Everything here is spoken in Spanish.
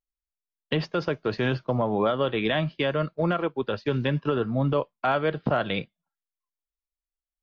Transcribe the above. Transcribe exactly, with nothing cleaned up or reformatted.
Estas actuaciones como abogado le granjearon una reputación dentro del mundo Abertzale.